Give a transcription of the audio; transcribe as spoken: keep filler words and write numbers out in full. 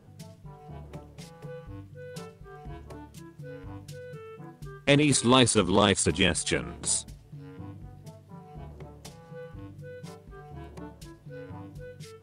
Any slice of life suggestions?